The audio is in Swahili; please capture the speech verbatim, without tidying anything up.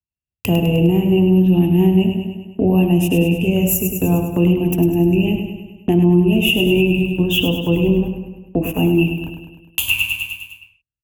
Tarehe nane mwezi wa nane huwa anasherehekea siku ya wakulima Tanzania na maonyesho mengi kuhusu wakulima hufanyika.